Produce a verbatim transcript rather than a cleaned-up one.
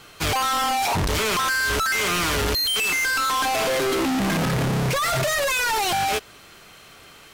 Cocomelon!